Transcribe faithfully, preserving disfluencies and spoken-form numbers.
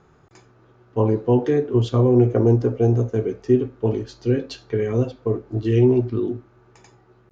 Polly Pocket usaba únicamente prendas de vestir Polly Stretch creadas por Janey Glue.